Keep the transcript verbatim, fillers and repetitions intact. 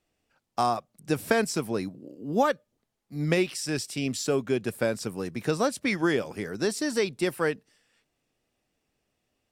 Uh, defensively, what makes this team so good defensively? Because let's be real here. This is a different